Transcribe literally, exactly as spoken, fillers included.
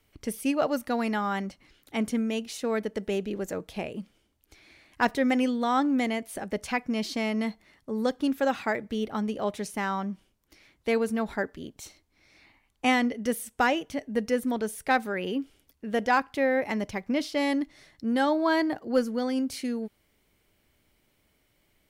to see what was going on and to make sure that the baby was okay. After many long minutes of the technician looking for the heartbeat on the ultrasound, there was no heartbeat. And despite the dismal discovery, the doctor and the technician, no one was willing to